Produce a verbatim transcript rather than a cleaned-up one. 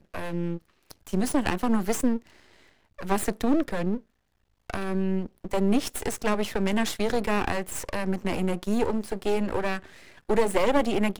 Ähm, die müssen halt einfach nur wissen, was sie tun können. Ähm, denn nichts ist, glaube ich, für Männer schwieriger, als äh, mit einer Energie umzugehen oder, oder selber die Energie